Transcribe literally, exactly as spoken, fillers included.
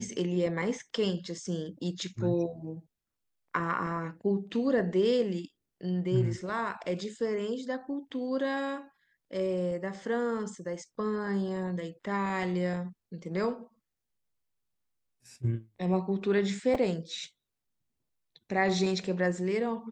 ele é mais quente, assim, e Mas, tipo, a, a cultura dele, deles hum, lá é diferente da cultura é, da França, da Espanha, da Itália, entendeu? sim. É uma cultura diferente. Pra gente que é brasileiro, é uma